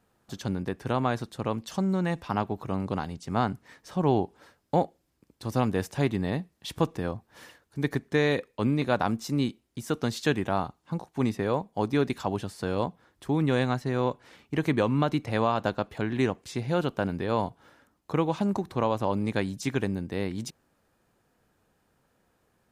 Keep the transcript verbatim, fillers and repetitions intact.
마주쳤는데 드라마에서처럼 첫눈에 반하고 그런 건 아니지만 서로 어? 저 사람 내 스타일이네 싶었대요. 근데 그때 언니가 남친이 있었던 시절이라 한국 분이세요? 어디 어디 가보셨어요? 좋은 여행하세요? 이렇게 몇 마디 대화하다가 별일 없이 헤어졌다는데요. 그러고 한국 돌아와서 언니가 이직을 했는데 이직